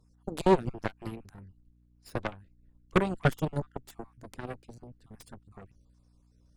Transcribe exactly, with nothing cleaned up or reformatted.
Who gave him that name, then? Said I, putting question number two of the catechism to Mister Peggotty.